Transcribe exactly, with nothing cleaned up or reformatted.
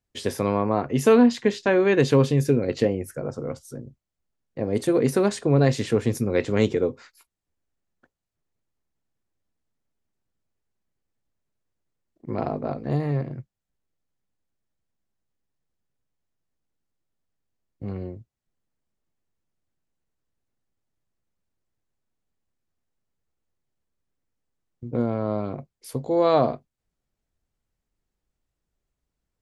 してそのまま、忙しくした上で昇進するのが一番いいんですから、それは普通に。いや、まあ一応忙しくもないし昇進するのが一番いいけど、まあだね。うん。だからそこは、